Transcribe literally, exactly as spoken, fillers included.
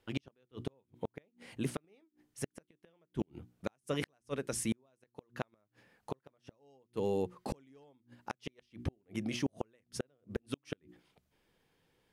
מרגיש הרבה יותר טוב, אוקיי? לפעמים זה קצת יותר מתון, ואז צריך לעשות את הסיוע הזה כל כמה, כל כמה שעות, או כל יום, עד שיהיה שיפור. נגיד מישהו חולה, בסדר? בן זוג שלי.